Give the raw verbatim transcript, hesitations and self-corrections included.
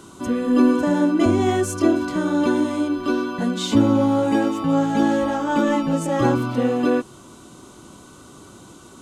Through the mist of time, unsure of what I was after.